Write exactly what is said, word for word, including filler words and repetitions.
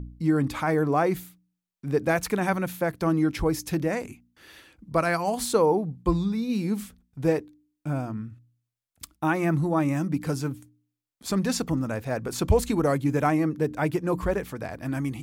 your entire life, that that's going to have an effect on your choice today. But I also believe that um, I am who I am because of some discipline that I've had. But Sapolsky would argue that I am that I get no credit for that. And I mean,